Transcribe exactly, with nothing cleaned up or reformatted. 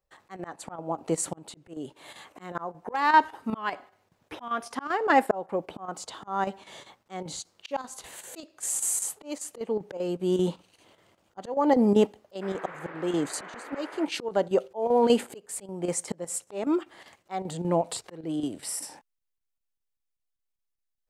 And that's where I want this one to be. And I'll grab my plant tie, my Velcro plant tie, and just fix this little baby. I don't want to nip any of the leaves, so just making sure that you're only fixing this to the stem and not the leaves.